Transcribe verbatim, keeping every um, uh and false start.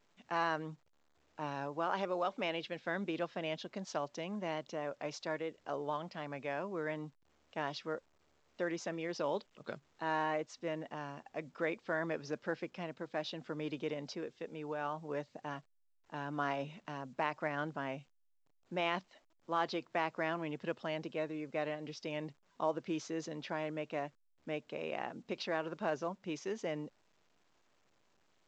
Um, uh, well, I have a wealth management firm, Beetle Financial Consulting, that uh, I started a long time ago. We're in, gosh, we're thirty some years old. Okay. Uh, it's been uh, a great firm. It was a perfect kind of profession for me to get into. It fit me well with uh, uh, my uh, background, my math, logic background. When you put a plan together, you've got to understand all the pieces and try and make a make a um, picture out of the puzzle pieces. And